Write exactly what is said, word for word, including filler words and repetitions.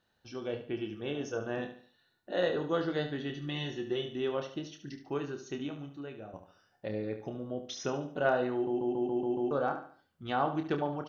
jogar R P G de mesa, né? É, eu gosto de jogar R P G de mesa, D e D, eu acho que esse tipo de coisa seria muito legal. É, como uma opção para eu explorar em algo e ter uma